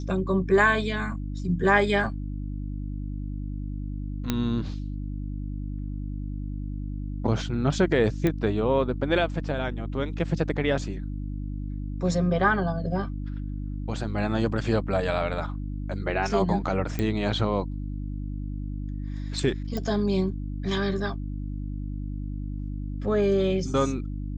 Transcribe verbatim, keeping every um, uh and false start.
¿Están con playa, sin playa? Mm, pues no sé qué decirte. Yo, depende de la fecha del año. ¿Tú en qué fecha te querías ir? Pues en verano, la verdad. Pues en verano yo prefiero playa, la verdad. En Sí, verano con ¿no? calorcín y eso. Sí. Yo también, la verdad. Pues ¿Dónde,